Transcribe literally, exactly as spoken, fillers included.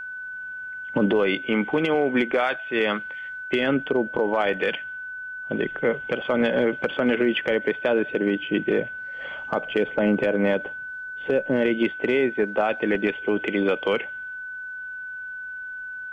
doi. Impune o obligație pentru provideri, adică persoane, persoane juridice care prestează servicii de acces la internet, să înregistreze datele despre utilizatori.